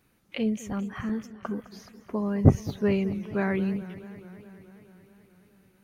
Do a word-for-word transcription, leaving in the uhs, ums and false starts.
In some high schools, boys swim wearing